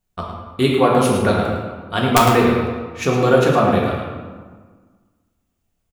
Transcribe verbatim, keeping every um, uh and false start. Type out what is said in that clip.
आं, एक वांटो सुंगटां घाल, आनी बांगडे घाल, शंबराचे बांगडे घाल.